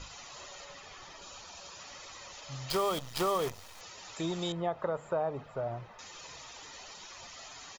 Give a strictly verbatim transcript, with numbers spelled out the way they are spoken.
Джой, Джой, ты меня красавица.